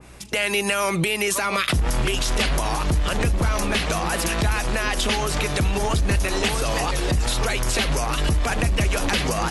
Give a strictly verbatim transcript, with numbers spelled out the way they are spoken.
Standing on business, I'm a big stepper. Underground methods, top notch hoes, get the most, not the lesser. Straight terror, product of your error.